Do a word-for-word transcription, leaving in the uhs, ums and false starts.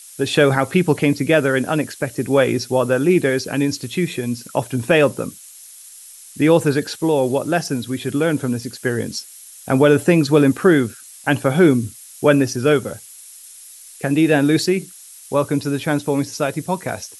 that show how people came together in unexpected ways while their leaders and institutions often failed them. The authors explore what lessons we should learn from this experience and whether things will improve, and for whom, when this is over. Candida and Lucy, welcome to the Transforming Society podcast.